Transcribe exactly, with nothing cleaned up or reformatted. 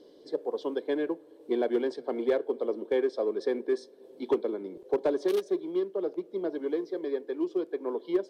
por razón de género y en la violencia familiar contra las mujeres, adolescentes y contra las niñas. Fortalecer el seguimiento a las víctimas de violencia mediante el uso de tecnologías